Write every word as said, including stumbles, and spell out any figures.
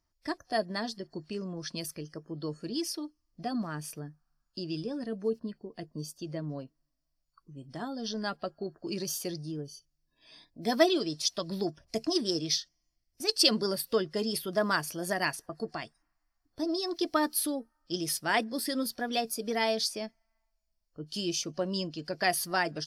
Как-то однажды купил муж несколько пудов рису да масла и велел работнику отнести домой. Увидала жена покупку и рассердилась. «Говорю ведь, что глуп, так не веришь. Зачем было столько рису да масла за раз покупать? Поминки по отцу или свадьбу сыну справлять собираешься?» «Какие еще поминки, какая свадьба?